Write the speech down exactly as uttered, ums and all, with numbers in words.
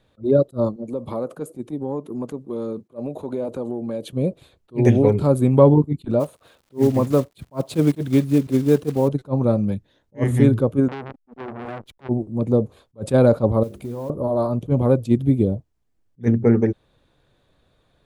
बढ़िया था, मतलब भारत का स्थिति बहुत मतलब अ, प्रमुख हो गया था वो मैच में। तो वो बिल्कुल। था जिम्बाब्वे के खिलाफ। तो हम्म मतलब पाँच छह विकेट गिर गए गिर गए थे बहुत ही कम रन में। और हम्म फिर हम्म। कपिल देव ने मैच को मतलब बचाए रखा भारत की ओर, और अंत में भारत जीत भी गया। बिल्कुल बिल्कुल।